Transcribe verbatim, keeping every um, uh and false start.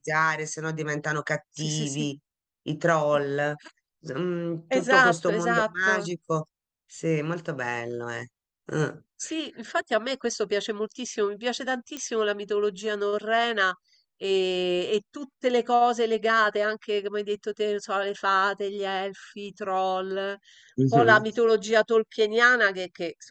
iniziare, se no diventano Sì, sì, sì. cattivi, i troll. Mm, tutto Esatto, questo mondo esatto. magico, sì, molto bello, eh. Mm. Sì, infatti a me questo piace moltissimo, mi piace tantissimo la mitologia norrena e, e tutte le cose legate, anche come hai detto te, non so, le fate, gli elfi, i troll, un po' la Mhm. mitologia tolkieniana che, che